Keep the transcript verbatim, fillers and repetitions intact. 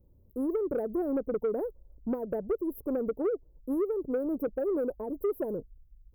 Event రద్దు అయినప్పుడు కూడా మా డబ్బు తీసుకున్నందుకు ఈవెంట్ మేనేజర్పై నేను అరిచేశాను.